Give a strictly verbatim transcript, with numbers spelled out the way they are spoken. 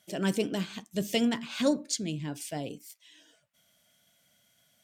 And I think the, the thing that helped me have faith